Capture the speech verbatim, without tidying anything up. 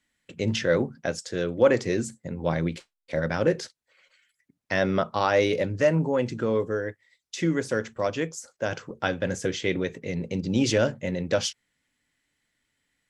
intro as to what it is and why we care about it. Um, I am then going to go over two research projects that I've been associated with in Indonesia, an industrial